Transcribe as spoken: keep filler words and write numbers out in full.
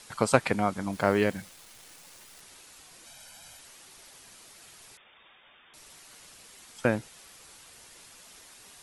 Las cosas que no, que nunca vienen. Sí.